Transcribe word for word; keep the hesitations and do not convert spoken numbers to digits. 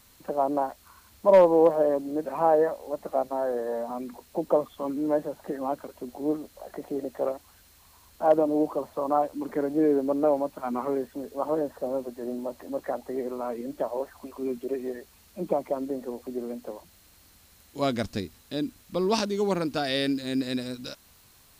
تقانا مرة واحد من هاي وتقانا عن كوكل صون ماشي سكي ما كرت تقول كثير كرا هذا مو كوكل صون مركزي منا وما تقانا هو اسمه وهو اسمه بدين ما ما كان تجي إلا أنت عاوز كل كل جري أنت كان بينك وفجر أنت واقرتي إن بالواحد يقول أنت إن إن إن